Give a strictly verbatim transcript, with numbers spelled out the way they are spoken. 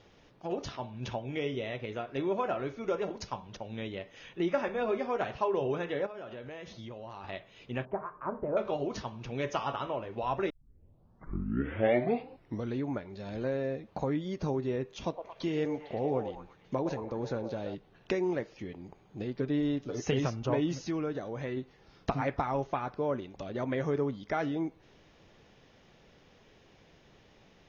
好沉重嘅嘢，其實你會開頭你 feel 到啲好沉重嘅嘢。你而家係咩？佢一開頭係偷到好聽，就一開頭就係咩氣我下氣，然後夾硬掉一個好沉重嘅炸彈落嚟，話俾你。唔係你要明就係咧，佢依套嘢出 game 嗰個年，某程度上就係經歷完你嗰啲四神作美少女遊戲大爆發嗰個年代，又未去到而家已經。